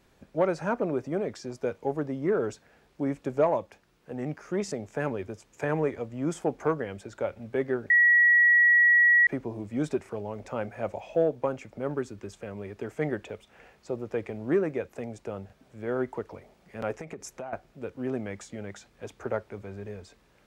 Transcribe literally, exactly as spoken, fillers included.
What has happened with Unix is that over the years we've developed an increasing family. This family of useful programs has gotten bigger. People who've used it for a long time have a whole bunch of members of this family at their fingertips so that they can really get things done very quickly. And I think it's that that really makes Unix as productive as it is.